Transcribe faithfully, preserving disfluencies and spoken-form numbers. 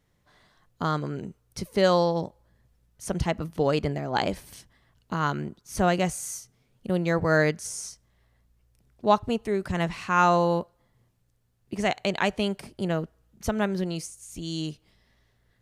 um, to fill some type of void in their life. Um, so I guess, you know, in your words, walk me through kind of how, because I, and I think, you know, sometimes when you see